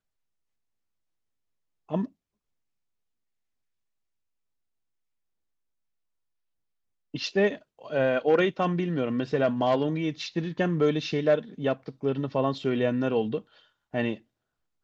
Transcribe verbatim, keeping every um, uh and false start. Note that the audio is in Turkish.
Ama işte e, orayı tam bilmiyorum. Mesela Malong'u yetiştirirken böyle şeyler yaptıklarını falan söyleyenler oldu. Hani